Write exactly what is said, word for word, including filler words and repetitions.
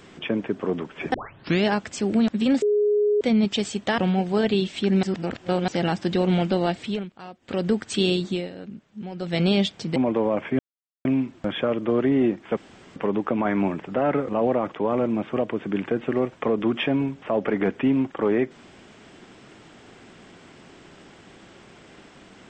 centri producție. Reacțiuni vin de necesitatea promovării filmelor la studioul Moldova Film, a producției moldovenești. De... Moldova Film și-ar dori să producă mai mult, dar la ora actuală, în măsura posibilităților, producem sau pregătim proiecte